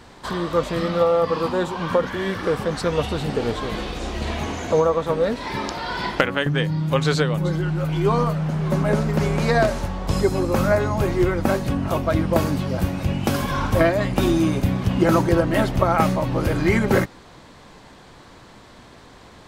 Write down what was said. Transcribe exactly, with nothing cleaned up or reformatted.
Si aconseguim per totes un partit que defensi els nostres interessos. Alguna cosa més? Perfecte, onze segons. Pues jo només li diria que ens donaran les llibertats al País Valencià. Eh? I ja no queda més per poder dir.